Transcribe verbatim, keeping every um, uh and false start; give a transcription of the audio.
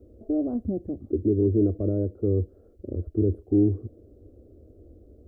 Jo, vlastně to. Teď mě vyloženě napadá, jak v Turecku